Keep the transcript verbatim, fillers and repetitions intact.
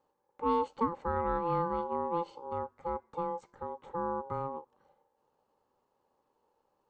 Please don't follow you when you reach no cartels control baby.